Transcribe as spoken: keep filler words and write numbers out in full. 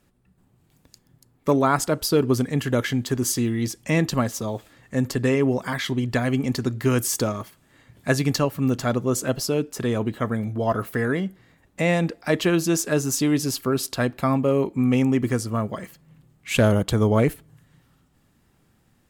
The last episode was an introduction to the series and to myself, and today we'll actually be diving into the good stuff. As you can tell from the title of this episode, today I'll be covering Water Fairy, and I chose this as the series' first type combo mainly because of my wife. Shout out to the wife.